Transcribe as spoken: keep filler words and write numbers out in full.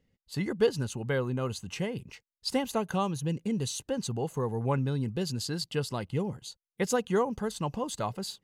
so your business will barely notice the change. Stamps dot com has been indispensable for over one million businesses just like yours. It's like your own personal post office,